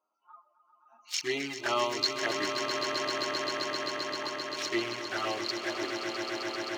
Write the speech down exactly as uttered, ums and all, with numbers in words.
She knows everything. She knows everything.